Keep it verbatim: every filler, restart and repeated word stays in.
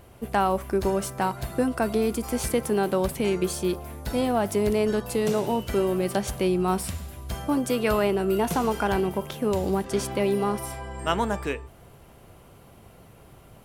センターを複合した文化芸術施設などを整備し、れいわじゅうねんど中のオープンを目指しています。本事業への皆様からのご寄付をお待ちしています。まもなく